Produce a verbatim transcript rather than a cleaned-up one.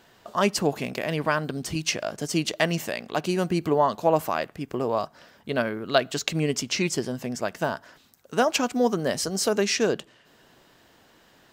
iTalking, get any random teacher to teach anything, like even people who aren't qualified, people who are, you know, like just community tutors and things like that, they'll charge more than this, and so they should.